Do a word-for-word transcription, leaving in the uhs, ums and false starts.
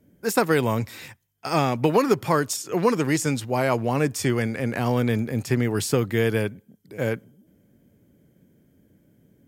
It's not very long. Uh, but one of the parts, one of the reasons why I wanted to, and, and Alan and, and Timmy were so good at, at